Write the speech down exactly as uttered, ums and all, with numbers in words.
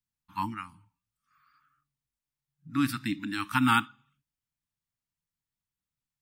ของเราด้วยสติปัญญาขนาด